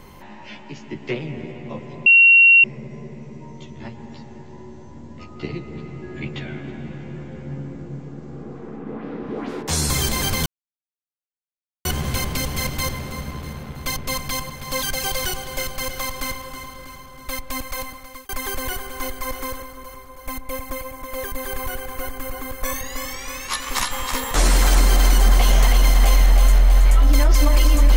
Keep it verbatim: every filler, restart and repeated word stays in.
is the day of tonight. The dead return.